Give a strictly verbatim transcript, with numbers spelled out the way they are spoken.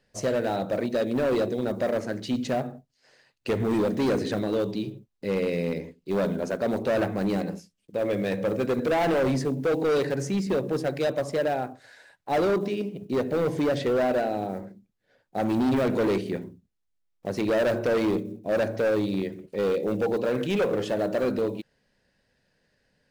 pasear a la perrita de mi novia. Tengo una perra salchicha que es muy divertida, se llama Doti, eh, y bueno, la sacamos todas las mañanas. Yo también me desperté temprano, hice un poco de ejercicio, después saqué a pasear a, a Doti y después me fui a llevar a, a mi niño al colegio. Así que ahora estoy, ahora estoy eh, un poco tranquilo, pero ya a la tarde tengo que ir